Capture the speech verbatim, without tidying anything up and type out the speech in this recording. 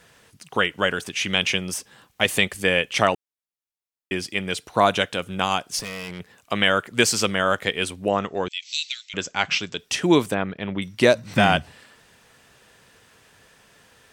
great writers that she mentions. I think that Child is in this project of not saying America, this is America is one or the other, but is actually the two of them. And we get hmm. that